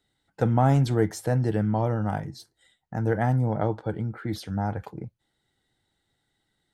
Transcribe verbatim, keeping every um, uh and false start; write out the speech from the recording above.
The mines were extended and modernized, and their annual output increased dramatically.